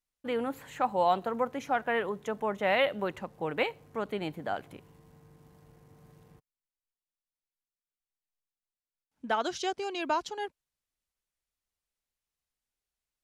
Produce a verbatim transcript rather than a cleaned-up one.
ইউনূস সহ অন্তর্বর্তী সরকারের উচ্চ পর্যায়ের বৈঠক করবে প্রতিনিধি দলটি। দ্বাদশ জাতীয় নির্বাচনের